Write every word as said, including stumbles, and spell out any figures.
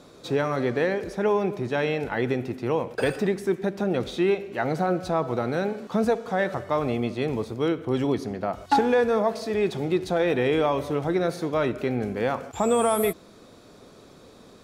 제안하게 될 새로운 디자인 아이덴티티로 매트릭스 패턴 역시 양산차보다는 컨셉카에 가까운 이미지인 모습을 보여주고 있습니다. 실내는 확실히 전기차의 레이아웃을 확인할 수가 있겠는데요. 파노라믹